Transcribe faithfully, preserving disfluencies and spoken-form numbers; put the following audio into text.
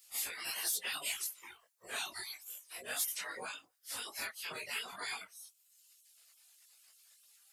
So that is no issue, no worries, and just very well, so they're coming down the road.